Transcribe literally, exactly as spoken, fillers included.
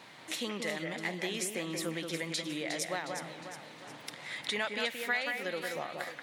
kingdom, and these things will be given to you as well. Do not be afraid, little flock,